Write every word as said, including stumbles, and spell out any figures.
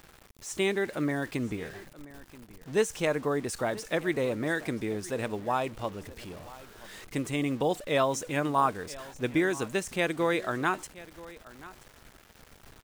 Standard American beer. This category describes everyday American beers that have a wide public appeal. Containing both ales and lagers, the beers of this category are not